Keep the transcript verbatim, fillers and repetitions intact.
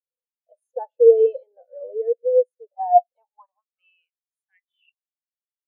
especially in the earlier piece, because it would have made such